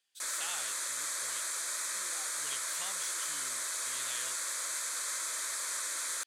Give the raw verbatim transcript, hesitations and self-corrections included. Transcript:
side, to your point, when it comes to the N I L